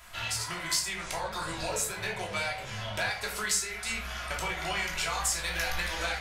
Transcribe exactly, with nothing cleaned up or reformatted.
This is moving Steven Parker, who was the nickelback, back to free safety and putting William Johnson into that nickelback.